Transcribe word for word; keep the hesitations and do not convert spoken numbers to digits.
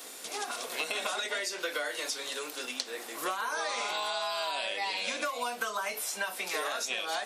Yeah. Like Rise of the Guardians when you don't believe it. Like, right. Oh, right. You don't want the lights snuffing out, yes, yes. Right?